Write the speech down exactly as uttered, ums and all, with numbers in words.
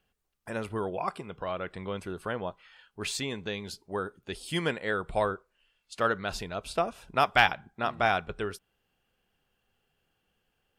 And as we were walking the product and going through the frame walk, we're seeing things where the human error part started messing up stuff. Not bad, not bad, but there was